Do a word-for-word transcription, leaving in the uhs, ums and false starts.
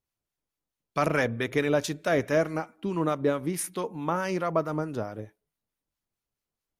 Parrebbe che nella città eterna tu non abbia visto mai roba da mangiare.